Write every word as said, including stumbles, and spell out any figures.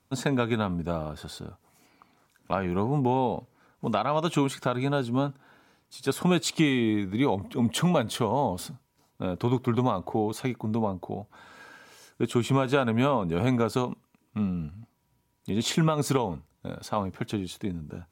생각이 납니다 하셨어요. 아 여러분 뭐, 뭐 나라마다 조금씩 다르긴 하지만 진짜 소매치기들이 엄, 엄청 많죠. 네, 도둑들도 많고 사기꾼도 많고 조심하지 않으면 여행 가서 음, 이제 실망스러운 네, 상황이 펼쳐질 수도 있는데